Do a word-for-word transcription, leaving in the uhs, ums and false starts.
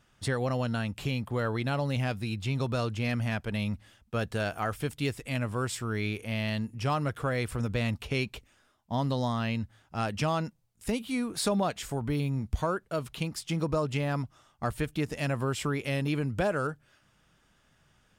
Here at one oh one point nine Kink, where we not only have the Jingle Bell Jam happening, but uh, our fiftieth anniversary, and John McCrae from the band Cake on the line. Uh, John, thank you so much for being part of Kink's Jingle Bell Jam, our fiftieth anniversary, and even better,